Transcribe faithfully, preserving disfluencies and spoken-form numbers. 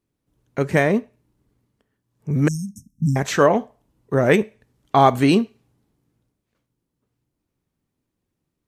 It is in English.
Okay? Natural, right? Obvi.